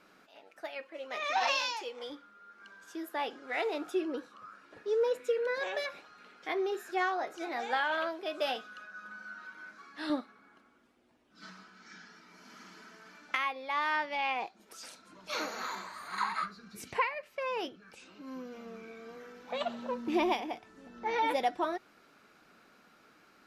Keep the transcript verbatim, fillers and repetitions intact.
And Claire pretty much ran to me. She was like running to me. You missed your mama? I missed y'all. It's been a long, good day. I love it. It's perfect. Is it a pony?